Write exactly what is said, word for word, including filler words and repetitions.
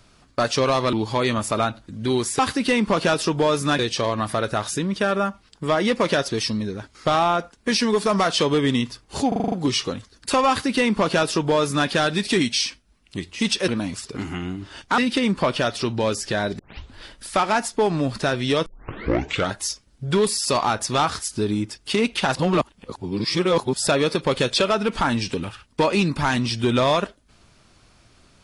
بچه‌ها رو اول گروه‌های مثلا دو سه وقتی که این پاکت رو باز نکرده چهار نفره تقسیم می‌کردم و یه پاکت بهشون میدادم. بعد بهشون میگفتم بچه‌ها ببینید خوب گوش کنید تا وقتی که این پاکت رو باز نکردید که هیچ هیچ هیچ اتفاقی نیفتاد. وقتی که این پاکت رو باز کردید فقط با محتویات پاکت دو ساعت وقت دارید که یک کتاب سویات پاکت چقدر؟ پنج دلار. با این پنج دلار